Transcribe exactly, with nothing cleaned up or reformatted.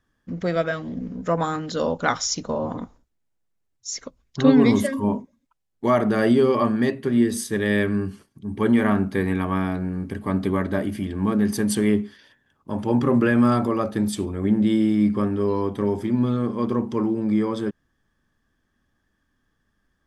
Poi vabbè, un romanzo classico. classico. Tu Non lo invece? conosco. Guarda, io ammetto di essere mm, un po' ignorante nella ma- per quanto riguarda i film, nel senso che ho un po' un problema con l'attenzione, quindi quando trovo film o troppo lunghi o se